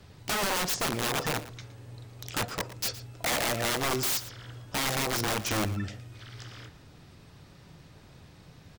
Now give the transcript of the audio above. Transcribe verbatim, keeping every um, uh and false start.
And then I spent more with him. I cooked. I, I was, I was my dream.